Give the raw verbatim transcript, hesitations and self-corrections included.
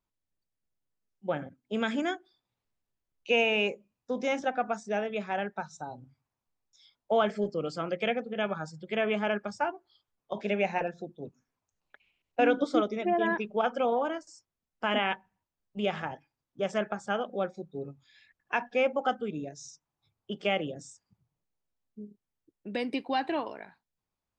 Bueno, imagina que tú tienes la capacidad de viajar al pasado o al futuro, o sea, donde quiera que tú quieras viajar, si tú quieres viajar al pasado o quieres viajar al futuro, pero tú solo tienes Quisiera, veinticuatro horas para viajar, ya sea al pasado o al futuro. ¿A qué época tú irías y qué harías? veinticuatro horas.